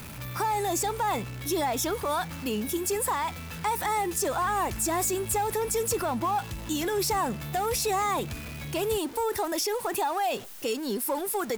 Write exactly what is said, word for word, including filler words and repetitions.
快乐相伴，热爱生活，聆听精彩。F M 九二二嘉兴交通经济广播，一路上都是爱，给你不同的生活调味，给你丰富的